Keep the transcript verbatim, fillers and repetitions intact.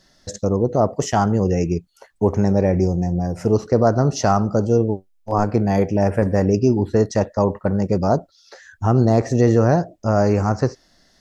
करोगे तो आपको शाम ही हो जाएगी उठने में, रेडी होने में। फिर उसके बाद हम शाम का जो वहाँ की नाइट लाइफ है दिल्ली की, उसे चेकआउट करने के बाद हम नेक्स्ट डे जो है अ, यहाँ से